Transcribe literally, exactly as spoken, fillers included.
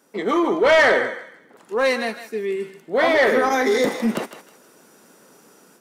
Who? Where? Right next to me. Where? I'm trying.